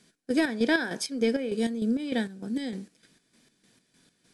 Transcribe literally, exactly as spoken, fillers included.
그게 아니라 지금 내가 얘기하는 인맥이라는 거는